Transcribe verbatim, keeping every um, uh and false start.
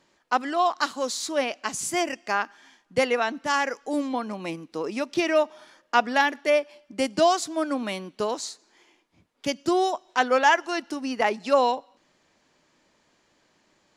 habló a Josué acerca de levantar un monumento. Yo quiero hablarte de dos monumentos que tú a lo largo de tu vida, yo